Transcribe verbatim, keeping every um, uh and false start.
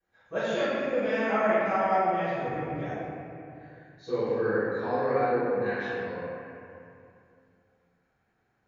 Let's jump into it, man. All right, Colorado Nashville. Who you got? So for Colorado, Nashville,